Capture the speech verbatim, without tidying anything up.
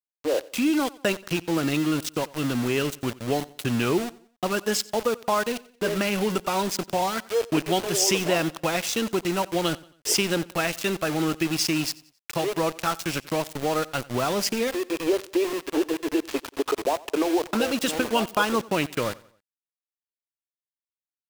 Do you not think people in England, Scotland and Wales would want to know about this other party that may hold the balance of power? Would want to see them questioned? Would they not want to see them questioned by one of the B B C's top broadcasters across the water as well as here? Yes, they would want to know what... And let me just put one final point, George.